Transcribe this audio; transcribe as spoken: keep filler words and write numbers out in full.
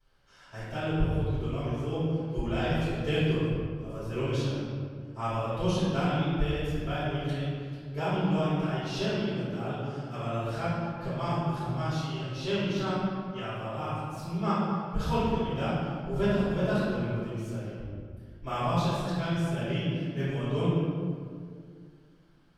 הייתה לו פחות גדולה מזו, ואולי אף יותר גדולה, אבל זה לא משנה. העברתו של דני פרץ לבית מלכם, גם אם לא הייתה הישר מגדל, אבל הלכה כמה וכמה שהיא הישר משם, היא העברה עצומה בכל תלמידה, ובטח ובטח לתלמידים ישראלים. מעבר של שחקן ישראלי למועדון